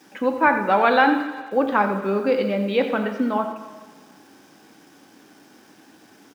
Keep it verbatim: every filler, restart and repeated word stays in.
Naturpark Sauerland-Rothaargebirge in der Nähe von Nissen-Nord.